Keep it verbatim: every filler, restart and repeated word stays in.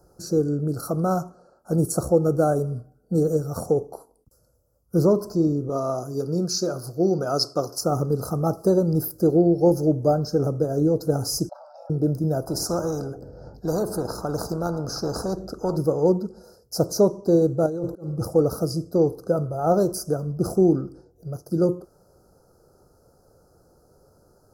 של מלחמה, הניצחון עדיין נראה רחוק. וזאת כי בימים שעברו מאז פרצה המלחמה טרם נפתרו רוב רובן של הבעיות והסיכונים במדינת ישראל. להפך, הלחימה נמשכת עוד ועוד, צצות בעיות גם בכל החזיתות, גם בארץ, גם בחול, מטילות